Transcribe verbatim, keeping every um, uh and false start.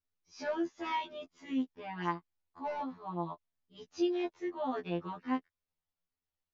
詳細については、広報いちがつ号でご確認